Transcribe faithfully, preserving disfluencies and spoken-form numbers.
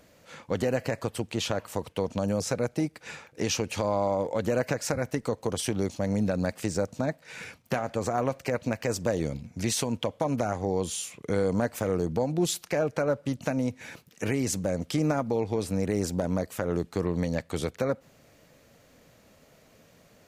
A gyerekek a cukiságfaktort nagyon szeretik, és hogyha a gyerekek szeretik, akkor a szülők meg mindent megfizetnek, tehát az állatkertnek ez bejön. Viszont a pandához megfelelő bambuszt kell telepíteni, részben Kínából hozni, részben megfelelő körülmények között telepíteni.